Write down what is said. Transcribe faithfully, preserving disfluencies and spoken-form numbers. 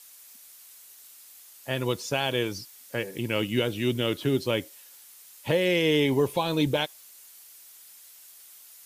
And what's sad is, uh, you know, you as you know too, it's like, hey, we're finally back.